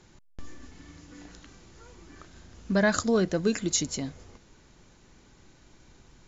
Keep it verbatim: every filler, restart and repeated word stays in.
барахло это выключите